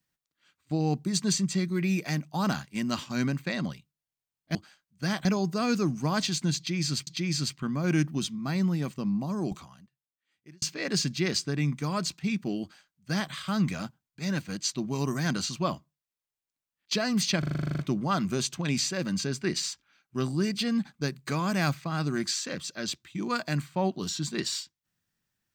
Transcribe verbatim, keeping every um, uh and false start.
for business integrity and honor in the home and family. And that, and although the righteousness Jesus, Jesus promoted was mainly of the moral kind, it is fair to suggest that in God's people, that hunger benefits the world around us as well. James chapter one, verse twenty-seven says this, "Religion that God our Father accepts as pure and faultless is this,